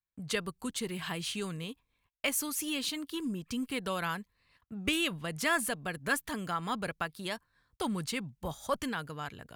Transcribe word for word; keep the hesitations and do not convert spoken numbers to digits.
جب کچھ رہائشیوں نے ایسوسی ایشن کی میٹنگ کے دوران بے وجہ زبردست ہنگامہ برپا کیا تو مجھے بہت ناگوار لگا۔